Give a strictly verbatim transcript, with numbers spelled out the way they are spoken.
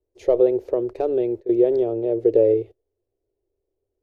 traveling from Kunming to Yuanyang every day.